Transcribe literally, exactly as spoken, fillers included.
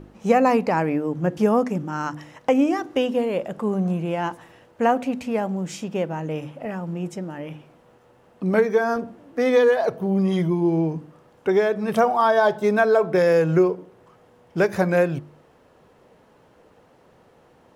ရက်လိုက်တာတွေကိုမပြောခင်မှာအရင်ကပေးခဲ့တဲ့အကူအညီတွေကဘယ်လောက်ထိထိရောက်မှုရှိခဲ့ပါလဲအဲ့ဒါကိုမေးချင်ပါတယ်အမေရိကန်ပေးခဲ့တဲ့အကူအညီကိုတကယ်နှစ်ထောင်အားရကျင်းနဲ့လောက်တယ်လို့လက်ခံတဲ့